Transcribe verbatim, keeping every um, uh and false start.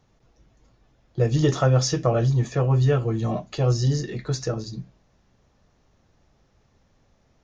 La ville est traversée par la ligne ferroviaire reliant Kerzys et Kosterzy.